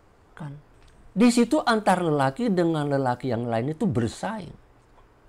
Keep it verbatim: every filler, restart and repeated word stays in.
Kan? Di situ antar lelaki dengan lelaki yang lain itu bersaing.